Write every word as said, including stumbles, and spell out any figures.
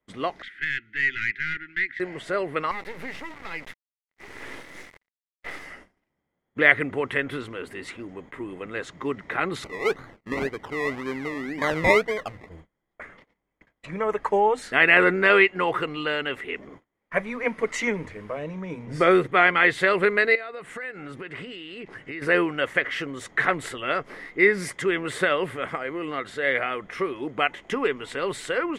locks fair daylight out and makes himself an artificial night. Black and portentous must this humour prove, unless good counsel may the cause remove. My noble uncle, do you know the cause? I neither know it nor can learn of him. Have you importuned him by any means? Both by myself and many other friends, but he, his own affection's counsellor, is to himself, I will not say how true, but to himself so